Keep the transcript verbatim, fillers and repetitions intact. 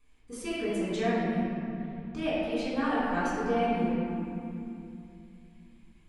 The secrets of Germany. Dick, you should not have crossed the Danube.